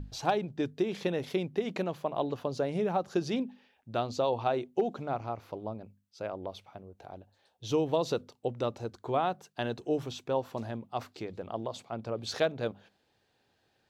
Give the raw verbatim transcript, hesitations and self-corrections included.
Als hij de tekenen, geen tekenen van Allah, van zijn Heer had gezien, dan zou hij ook naar haar verlangen, zei Allah subhanahu wa ta'ala. Zo was het, opdat het kwaad en het overspel van hem afkeerden. Allah subhanahu wa ta'ala beschermt hem.